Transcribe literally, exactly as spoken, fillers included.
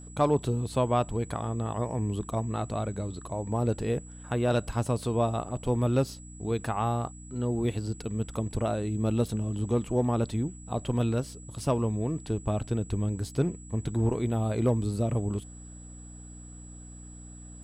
ካልኦት ሰባት ወይ ከዓ ናዕኦም ዝቃወሙ ናቶ አረጋው ዝቃወሙ ማለት እየ ሓያለ ተሓሳስባ አቶ መለስ ወይ ከዓ ነዊሕ ዝጥምት ከም ትራይ ይመለስ ነው ዝገልጽዎ ማለት እዩ አቶ መለስ ክሳብሎም እውን ቲ ፓርቲን ቲ መንግስትን እንትግብሩ ኢና ኢሎም ዝዛረቡሉ